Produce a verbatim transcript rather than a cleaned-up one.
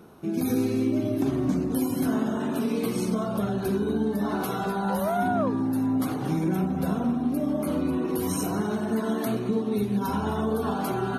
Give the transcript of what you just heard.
Pakiramdam mo, sana'y guminawa.